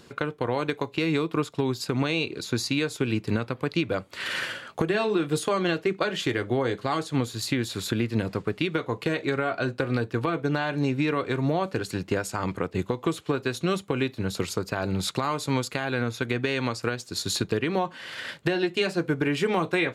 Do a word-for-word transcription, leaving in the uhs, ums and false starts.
kart parodė, kokie jautrūs klausimai susiję su lytinė tapatybė. Kodėl visuomenė taip aršiai reaguoja į klausimus susijusius su lytinė tapatybė, kokia yra alternatyva binariniai vyro ir moters lyties sampratai, kokius platesnius politinius ir socialinius klausimus kelia nesugebėjimas rasti susitarimo dėl lyties apibrėžimo, tai